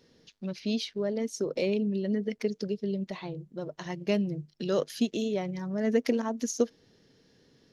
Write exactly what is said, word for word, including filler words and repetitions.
مفيش ولا سؤال من اللي انا ذاكرته جه في الامتحان، ببقى هتجنن اللي هو في ايه يعني، عماله اذاكر لحد الصبح.